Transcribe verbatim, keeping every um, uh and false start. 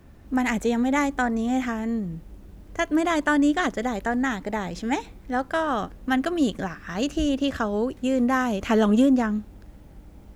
มันอาจจะยังไม่ได้ตอนนี้ไงทันถ้าไม่ได้ตอนนี้ก็อาจจะได้ตอนหน้าก็ได้ใช่ไหมแล้วก็มันก็มีอีกหลายที่ที่เขายื่นได้ทันลองยื่นยัง